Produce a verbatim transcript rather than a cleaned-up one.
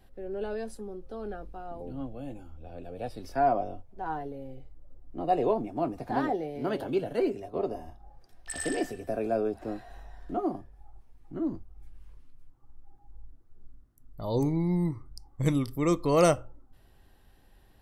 Pero no la veo hace un montón a Pau. No, bueno, la, la verás el sábado. Dale. No, dale vos, mi amor, me estás cambiando. Dale. No me cambié la regla, gorda. Hace meses que está arreglado esto. No, no. Au, el puro Cora.